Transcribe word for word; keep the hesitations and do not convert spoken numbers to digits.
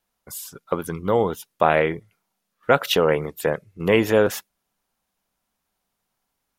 of the nose by fracturing the nasal